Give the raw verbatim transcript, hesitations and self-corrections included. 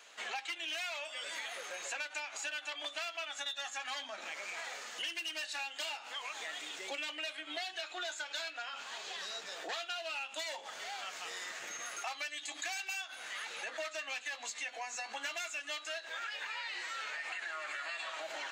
Lakini leo Senata Senata Mudhama na Senata Hassan Omar, mimi nimeshangaa. Kuna mlevi mmoja kule Sagana wana wango amenitukana. Hebu wote niwekee msikie kwanza. Mnyamaze nyote.